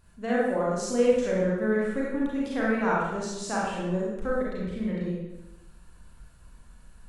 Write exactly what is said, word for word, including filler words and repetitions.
Therefore, the slave trader very frequently carried out this deception with perfect impunity.